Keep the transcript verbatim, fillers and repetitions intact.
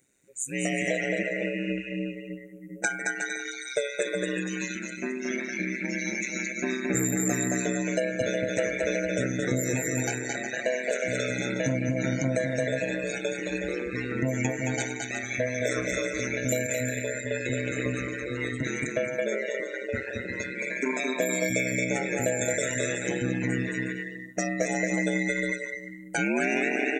Shri